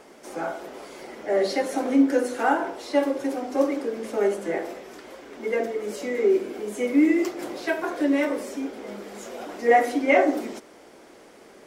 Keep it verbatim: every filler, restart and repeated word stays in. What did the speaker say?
Euh, chère Sandrine Cosra, chers représentants des communes forestières, mesdames et messieurs les, les élus, chers partenaires aussi de la filière,